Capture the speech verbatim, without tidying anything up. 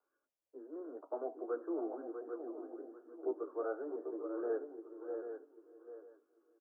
Изменник помог Пугачеву вылечить. В путных выражениях изъявляет